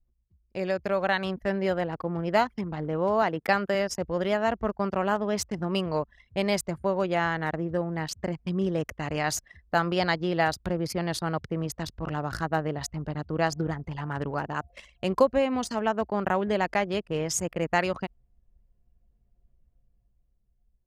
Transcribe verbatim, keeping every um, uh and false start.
El otro gran incendio de la comunidad, en Valdebó, Alicante, se podría dar por controlado este domingo. En este fuego ya han ardido unas trece mil hectáreas. También allí las previsiones son optimistas por la bajada de las temperaturas durante la madrugada. En COPE hemos hablado con Raúl de la Calle, que es secretario general